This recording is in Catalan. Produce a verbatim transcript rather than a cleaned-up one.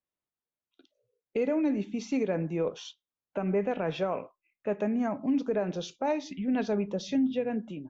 Era un edifici grandiós, també de rajol, que tenia uns grans espais i unes habitacions gegantines.